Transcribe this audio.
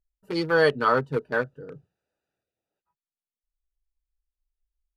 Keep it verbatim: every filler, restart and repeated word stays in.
Favorite Naruto character?